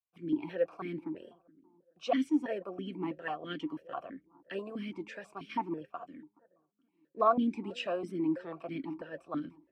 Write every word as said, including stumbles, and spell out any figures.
me and had a plan for me. Just as I believed my biological father, I knew I had to trust my heavenly Father. Longing to be chosen and confident of God's love,